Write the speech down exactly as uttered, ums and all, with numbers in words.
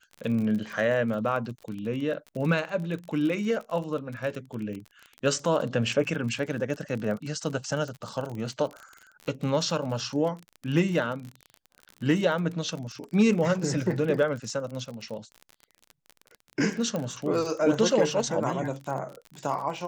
إن الحياة ما بعد الكلية وما قبل الكلية أفضل من حياة الكلية. يا اسطى أنت مش فاكر مش فاكر الدكاترة كانت بتعمل إيه يا اسطى؟ ده في سنة التخرج يا اسطى اتناشر مشروع. ليه يا عم؟ ليه يا عم اتناشر مشروع؟ مين المهندس اللي في الدنيا بيعمل في السنة اتناشر مشروع أصلا؟ اتناشر مشروع انا و12 فاكر مشروع احنا فعلا عملنا صعبين. بتاع بتاع عشرة